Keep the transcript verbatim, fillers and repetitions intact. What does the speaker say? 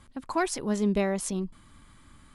Of course it was embarrassing.